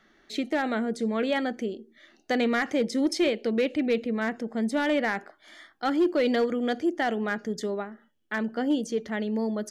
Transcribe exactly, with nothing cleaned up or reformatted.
શીતળામાં હજુ મળ્યા નથી. તને માથે જૂ છે તો બેઠી બેઠી માથું ખંજવાળે રાખ. અહીં કોઈ નવરું નથી તારું માથું જોવા. આમ કહી જેઠાણી મોં